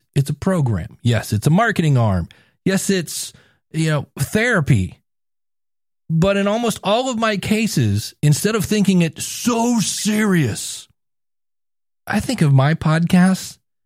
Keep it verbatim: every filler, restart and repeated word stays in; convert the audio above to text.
it's a program. Yes, it's a marketing arm. Yes, it's, you know, therapy. But in almost all of my cases, instead of thinking it so serious, I think of my podcast